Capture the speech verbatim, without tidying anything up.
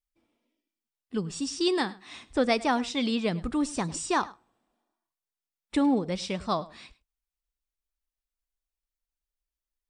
鲁西西呢，坐在教室里忍不住想笑。中午的时候，